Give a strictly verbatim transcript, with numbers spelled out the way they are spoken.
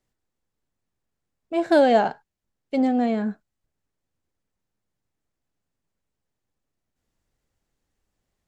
ไม่เคยอ่ะเป็นยังไงอ่ะ